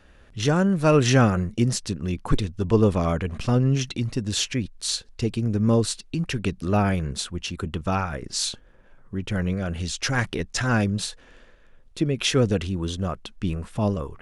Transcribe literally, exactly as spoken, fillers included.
Jean Valjean instantly quitted the boulevard and plunged into the streets, taking the most intricate lines which he could devise, returning on his track at times to make sure that he was not being followed.